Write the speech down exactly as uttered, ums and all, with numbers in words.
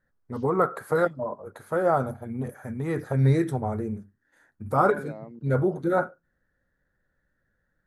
انا بقول لك كفايه كفايه عن حن- حنيه حنيتهم علينا. انت عارف اه يا عم ان ابوك ده